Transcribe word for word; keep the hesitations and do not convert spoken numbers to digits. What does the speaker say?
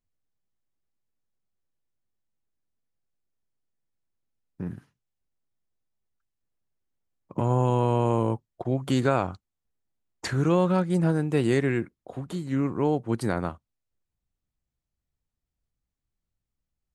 음. 어, 고기가 들어가긴 하는데 얘를 고기류로 보진 않아.